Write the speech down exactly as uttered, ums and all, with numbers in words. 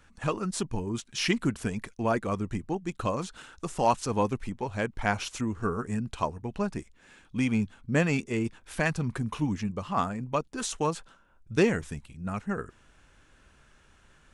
Helen supposed she could think like other people because the thoughts of other people had passed through her in tolerable plenty, leaving many a phantom conclusion behind, but this was their thinking, not her.